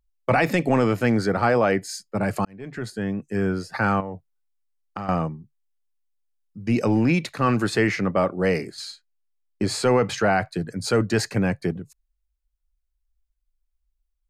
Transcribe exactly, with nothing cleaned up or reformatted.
But I think one of the things it highlights that I find interesting is how um, the elite conversation about race is so abstracted and so disconnected